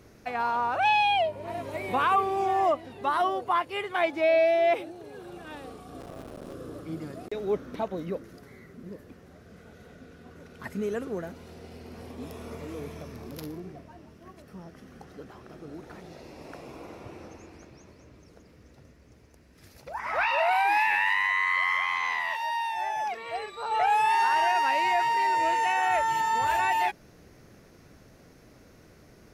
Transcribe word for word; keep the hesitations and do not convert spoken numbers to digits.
भाऊ भाऊ पाकिट पाहिजे. ओठा पोयो आधी नेला ना थोडा